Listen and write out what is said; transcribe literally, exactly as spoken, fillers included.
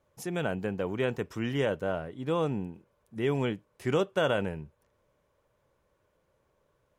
쓰면 안 된다, 우리한테 불리하다, 이런 내용을 들었다라는